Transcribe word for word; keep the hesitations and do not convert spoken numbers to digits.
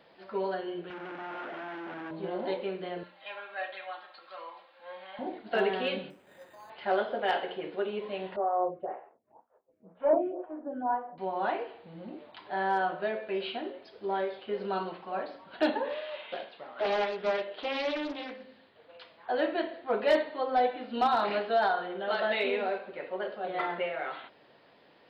school and you know taking them everywhere they wanted to go. Mm-hmm. So um, the kids, tell us about the kids. What do you think of Jack? Jake is a nice boy, mm-hmm. uh, very patient, like his mom, of course. That's right. And uh, Kane is a little bit forgetful, like his mom as well. You know. Like me, you are forgetful. That's why yeah. I'm Sarah.